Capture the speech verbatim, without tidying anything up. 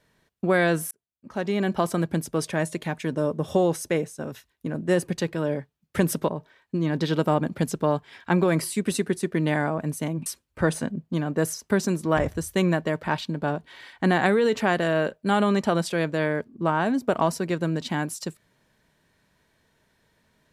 Whereas Claudine and Pulse on the Principles tries to capture the the whole space of, you know, this particular principle, you know, digital development principle. I'm going super, super, super narrow and saying this person, you know, this person's life, this thing that they're passionate about. And I, I really try to not only tell the story of their lives, but also give them the chance to